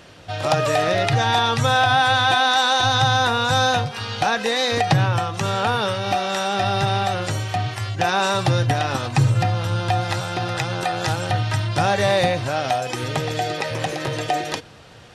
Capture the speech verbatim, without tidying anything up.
Hare Rama, Hare Rama, Rama Rama, Hare Hare.